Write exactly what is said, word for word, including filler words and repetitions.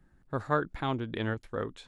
Her heart pounded in her throat.